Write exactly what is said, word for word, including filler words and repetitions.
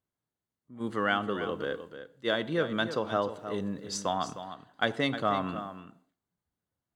move around a little bit. The idea of mental health in Islam, I think um,